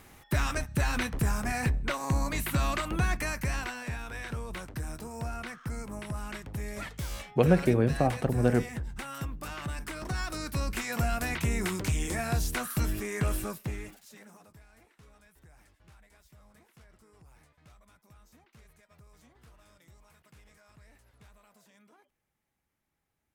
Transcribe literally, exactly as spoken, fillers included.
ダメダメダメ脳みその中からやめろバカとはめくも割れて بقول لك ايه وينفع اختار مدرب؟